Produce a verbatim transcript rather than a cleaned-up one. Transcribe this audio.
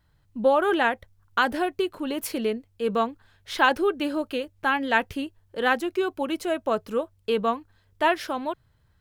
বড়লাট আধারটি খুলেছিলেন এবং সাধুর দেহকে তাঁর লাঠি, রাজকীয় পরিচয়পত্র এবং তাঁর সমস্ত